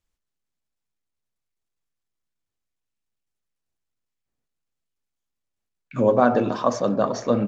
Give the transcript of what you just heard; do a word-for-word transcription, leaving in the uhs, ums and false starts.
هو بعد اللي حصل ده أصلا